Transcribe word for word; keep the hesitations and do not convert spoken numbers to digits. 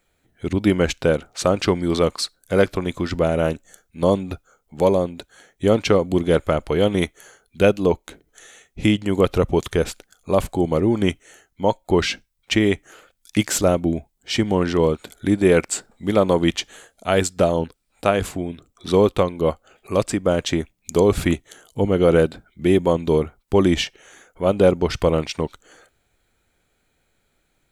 Rudimester, Sancho Musax, Elektronikus Bárány, Nand, Valand, Jancsa, Burgerpápa Jani, Deadlock, Hídnyugatra Podcast, Lavkó Maruni, Makkos, Csé, Xlábú, Simon Zsolt, Lidérc, Milanovic, Ice Down, Typhoon, Zoltanga, Laci bácsi, Dolfi, Omega Red, B. Bandor, Polis, Vanderbos parancsnok,